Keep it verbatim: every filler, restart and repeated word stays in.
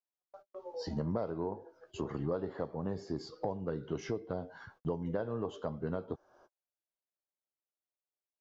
Sin embargo, sus rivales japoneses Honda y Toyota dominaron los campeonatos.